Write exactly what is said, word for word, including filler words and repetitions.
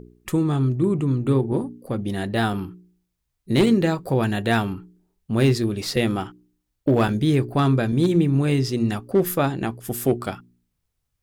Tuma mdudu mdogo kwa binadamu. Nenda kwa wanadamu, mwezi ulisema, uambie kwamba mimi mwezi ninakufa na kufufuka.